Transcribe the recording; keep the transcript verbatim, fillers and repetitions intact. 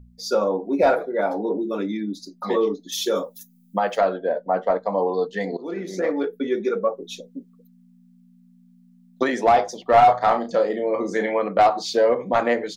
So we got to figure out what we're going to use to close Mitch. the show. Might try to do that. Might try to come up with a little jingle. What do you say with, for your Get a Bucket show? Please like, subscribe, comment, tell anyone who's anyone about the show. My name is